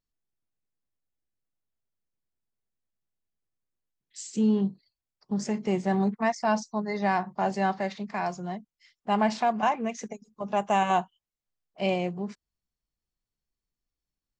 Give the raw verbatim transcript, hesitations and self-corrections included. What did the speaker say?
Sim, com certeza. É muito mais fácil planejar fazer uma festa em casa, né? Dá mais trabalho, né? Que você tem que contratar. É, bu-